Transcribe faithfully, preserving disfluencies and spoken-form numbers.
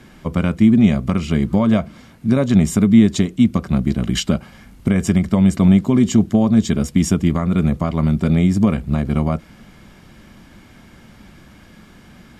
Operativnija, brža i bolja, građani Srbije će ipak na birališta. Predsjednik Tomislav Nikolić u podne će raspisati vanredne parlamentarne izbore, najvjerovatnije